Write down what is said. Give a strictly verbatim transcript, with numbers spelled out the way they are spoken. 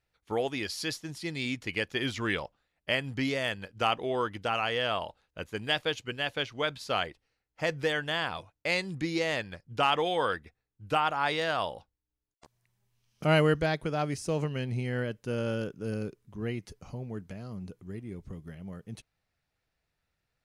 for all the assistance you need to get to Israel. N B N dot org dot I L. That's the Nefesh B'Nefesh website. Head there now, N B N dot org dot I L. All right, we're back with Avi Silverman here at the, the great Homeward Bound radio program. Or inter-